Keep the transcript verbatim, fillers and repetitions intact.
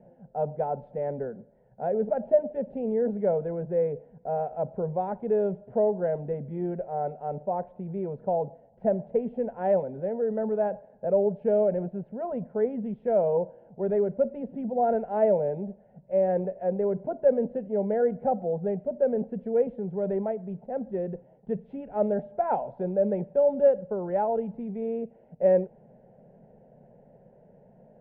of God's standard. Uh, it was about ten, fifteen years ago. There was a uh, a provocative program debuted on, on Fox T V. It was called Temptation Island. Does anybody remember that, that old show? And it was this really crazy show where they would put these people on an island, and, and they would put them in, you know, married couples, and they'd put them in situations where they might be tempted to cheat on their spouse. And then they filmed it for reality T V, and